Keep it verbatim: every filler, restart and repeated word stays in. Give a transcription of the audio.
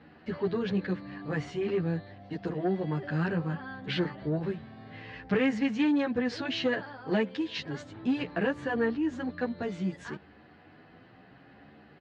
и художников Васильева, Петрова, Макарова, Жирковой. Произведениям присуща логичность и рационализм композиций.